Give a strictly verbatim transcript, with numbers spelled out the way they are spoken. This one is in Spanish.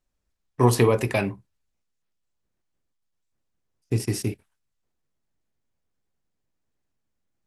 Rusia y Vaticano. Sí, sí, sí.